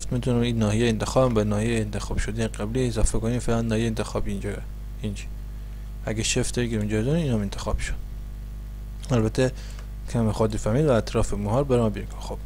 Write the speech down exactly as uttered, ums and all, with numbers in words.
میتونم این ناحیه انتخاب به ناحیه انتخاب شده قبلی اضافه کنیم. فعلا ناحیه انتخاب اینجا اینجا اگه شفت بگیریم اونجا داریم اینا انتخاب شد. البته کم خودی فهمید و اطراف موها رو برام بیرون. خب